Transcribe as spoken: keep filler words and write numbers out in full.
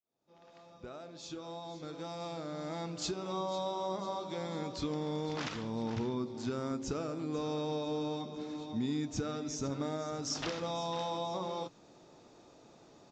در شام غم چراغ تو حجت الله، می ترسم از فراق